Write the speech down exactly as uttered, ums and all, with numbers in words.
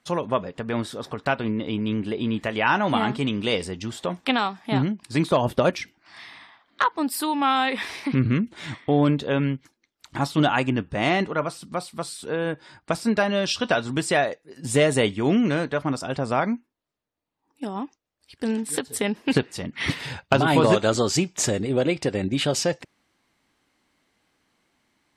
Solo, vabbè, ti abbiamo ascoltato in, in, Ingle- in italiano, ma ja. anche in inglese, giusto? Genau, ja. Mhm. Singst du auch auf Deutsch? Ab und zu mal. Mhm. Und ähm, hast du eine eigene Band oder was, was, was, äh, was sind deine Schritte? Also du bist ja sehr, sehr jung, ne? Darf man das Alter sagen? Ja, ich bin siebzehn. siebzehn. Also mein Gott, also siebzehn, überleg dir denn, diciassette.